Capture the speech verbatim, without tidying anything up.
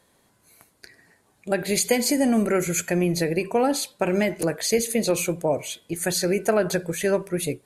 L'existència de nombrosos camins agrícoles permet l'accés fins als suports i facilita l'execució del projecte.